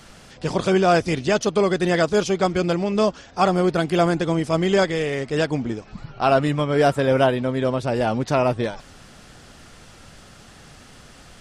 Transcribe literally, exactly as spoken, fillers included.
que Jorge Vilda va a decir, ya he hecho todo lo que tenía que hacer, soy campeón del mundo, ahora me voy tranquilamente con mi familia, que, que ya he cumplido. Ahora mismo me voy a celebrar y no miro más allá. Muchas gracias.